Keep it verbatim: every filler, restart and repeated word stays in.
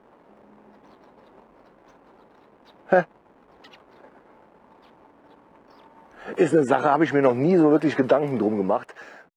Hä? Ist eine Sache, habe ich mir noch nie so wirklich Gedanken drum gemacht.